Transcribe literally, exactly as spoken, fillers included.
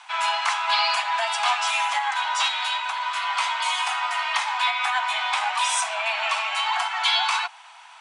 That's what you've done to me, and I've been upset.